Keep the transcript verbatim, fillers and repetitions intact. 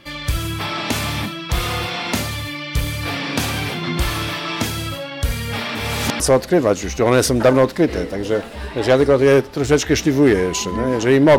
Co odkrywać już, one są dawno odkryte, także ja tylko je troszeczkę szlifuję jeszcze, no? Jeżeli mogę.